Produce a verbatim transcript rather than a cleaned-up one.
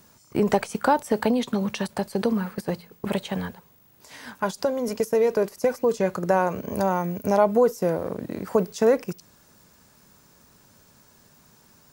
интоксикация, конечно, лучше остаться дома и вызвать врача на дом. А что медики советуют в тех случаях, когда э, на работе ходит человек и